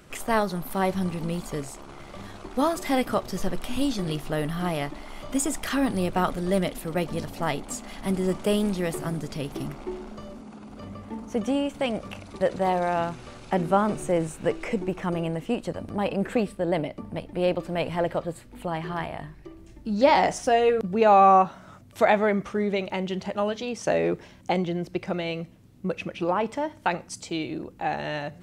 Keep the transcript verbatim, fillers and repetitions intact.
six thousand five hundred meters. Whilst helicopters have occasionally flown higher, this is currently about the limit for regular flights and is a dangerous undertaking. So do you think that there are advances that could be coming in the future that might increase the limit, be able to make helicopters fly higher? Yeah, so we are forever improving engine technology, so engines becoming much, much lighter thanks to uh,